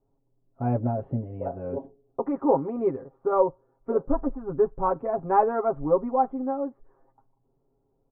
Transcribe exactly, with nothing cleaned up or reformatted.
I have not seen any of those. Okay, cool. Me neither. So, for the purposes of this podcast, neither of us will be watching those.